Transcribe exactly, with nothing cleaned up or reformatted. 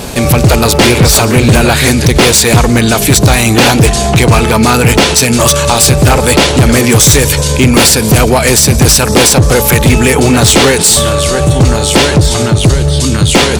En falta las birras, ábrenle a la gente que se arme la fiesta en grande. Que valga madre, se nos hace tarde, ya medio sed. Y no es sed de agua, es sed de cerveza, preferible unas Reds. Unas Reds, unas Reds, unas Reds, unas Reds.